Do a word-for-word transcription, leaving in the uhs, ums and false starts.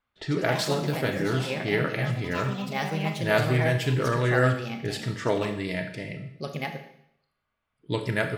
Two excellent defenders here and here. And as we mentioned, and as we mentioned earlier, is controlling the ant game. Looking at the, looking at the